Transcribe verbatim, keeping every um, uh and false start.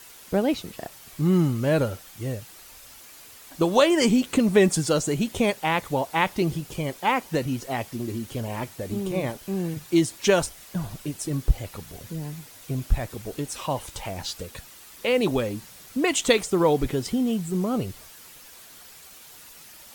relationship. Mmm, meta. Yeah. The way that he convinces us that he can't act while acting he can't act, that he's acting that he can act that he mm, can't, mm. is just, oh, it's impeccable. Yeah. Impeccable. It's huff-tastic. Anyway, Mitch takes the role because he needs the money.